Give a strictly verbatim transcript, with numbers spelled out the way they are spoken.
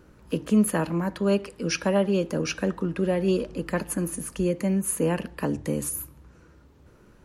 Ekintza armatuek euskarari eta euskal kulturari ekartzen zizkieten zehar kalteez.